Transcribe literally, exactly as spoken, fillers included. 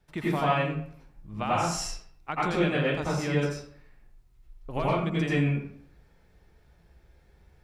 gefallen, was aktuell in der Welt passiert, räumt mit den